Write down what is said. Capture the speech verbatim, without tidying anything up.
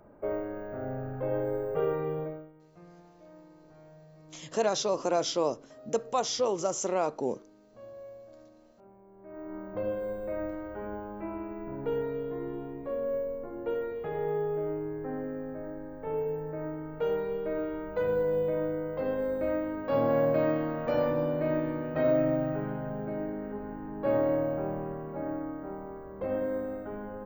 Хорошо, хорошо. Да пошел за сраку.